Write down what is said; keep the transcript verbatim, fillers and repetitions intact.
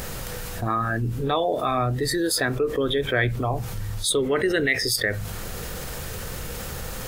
Uh, now uh, this is a sample project right now. So what is the next step?